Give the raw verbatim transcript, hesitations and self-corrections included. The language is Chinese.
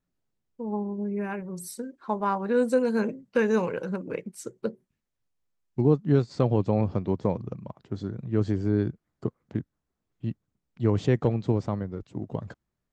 哦，原来如此，好吧，我就是真的很对这种人很没辙。不过因为生活中很多这种人嘛，就是尤其是工比一有些工作上面的主管，